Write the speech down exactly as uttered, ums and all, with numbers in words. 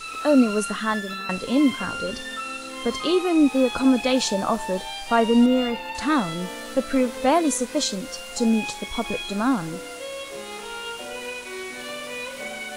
Only was the hand-in-hand inn crowded, but even the accommodation offered by the nearest town had proved barely sufficient to meet the public demand.